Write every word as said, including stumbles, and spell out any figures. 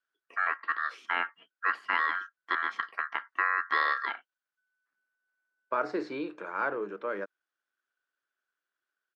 Parce, sí, claro, yo todavía